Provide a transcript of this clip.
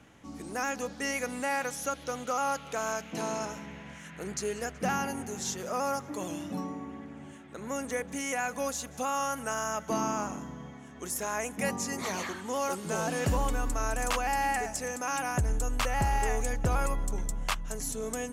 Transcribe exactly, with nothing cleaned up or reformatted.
그날도 비가 내렸었던 것 같아. 넌 질렸다는 듯이 울었고 난 문제를 피하고 싶었나봐. 우리 사이는 끝이냐고 물었고 나를 보면 말해 왜 끝을 말하는 건데 고개를 떨궜고 한숨을